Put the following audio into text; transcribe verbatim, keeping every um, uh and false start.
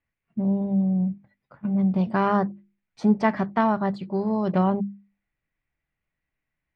음, 그러면 내가 진짜 갔다 와 가지고 넌